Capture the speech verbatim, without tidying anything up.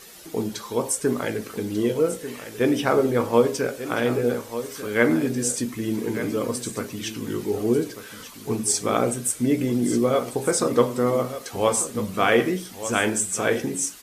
und trotzdem eine Premiere, denn ich habe mir heute eine fremde Disziplin in unser Osteopathiestudio geholt. Und zwar sitzt mir gegenüber Professor Doktor Thorsten Weidig, seines Zeichens